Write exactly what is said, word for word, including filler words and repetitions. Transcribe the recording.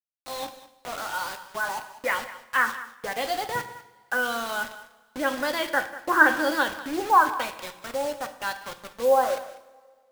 เออเออว่าแล้วเดี๋ยวอ่ะเดี๋ยวได้ได้ได้เออยังไม่ได้จัดการสถานที่งานแต่งยังไม่ได้จัดการของด้วย